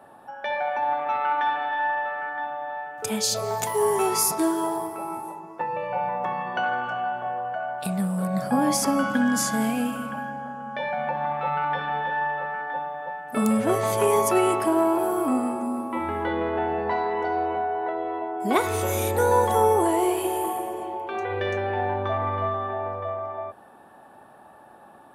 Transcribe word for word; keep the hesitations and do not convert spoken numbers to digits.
Dashing through the snow in a one-horse open sleigh. Over fields we go, laughing all the way.